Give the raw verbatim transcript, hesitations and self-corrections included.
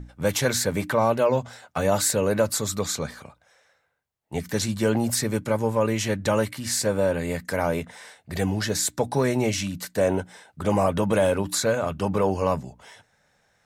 Večer se vykládalo a já se ledacos doslechl. Někteří dělníci vypravovali, že daleký sever je kraj, kde může spokojeně žít ten, kdo má dobré ruce a dobrou hlavu.